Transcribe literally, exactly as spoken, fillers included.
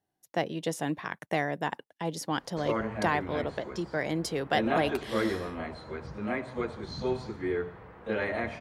that you just unpacked there that I just want to like started having dive a night little bit sweats. deeper into. But And not like, just regular night sweats. The night sweats was so severe that I actually